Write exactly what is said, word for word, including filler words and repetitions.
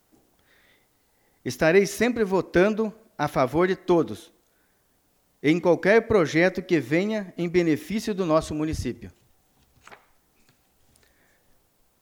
Estarei sempre votando a favor de todos, em qualquer projeto que venha em benefício do nosso município.